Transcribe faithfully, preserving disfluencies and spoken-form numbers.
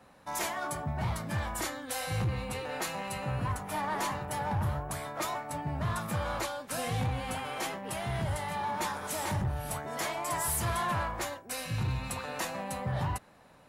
Tell the bad not to lay like the, like the open mouth of a grave. Yeah, to let you serve with me.